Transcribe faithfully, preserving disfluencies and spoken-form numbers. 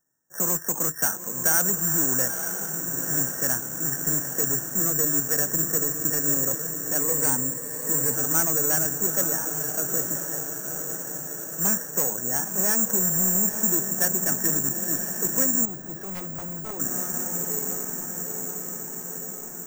Rosso crociato, David Yule, Svizzera, il triste destino dell'imperatrice vestita di nero che a Lausanne chiuse per mano dell'anarchia italiana la sua esistenza. Ma storia è anche i inizi dei citati campioni di sci, e quegli inizi sono il bombone